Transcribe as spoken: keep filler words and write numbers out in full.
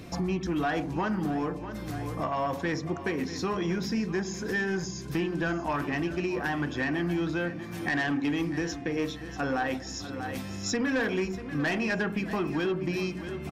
me to like one more uh, Facebook page. So you see, this is being done organically. I am a genuine user and I am giving this page a like. Similarly, many other people will be